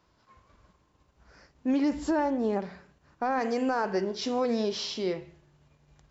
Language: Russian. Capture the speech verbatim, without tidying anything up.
милиционер а не надо ничего не ищи